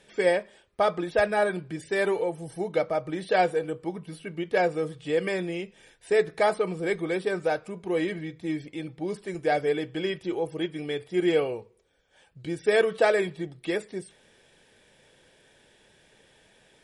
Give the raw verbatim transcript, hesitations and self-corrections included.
Fair, publisher Naren Bisero of Vuga Publishers and the Book Distributors of Germany, said customs regulations are too prohibitive in boosting the availability of reading material. Bisero challenged guests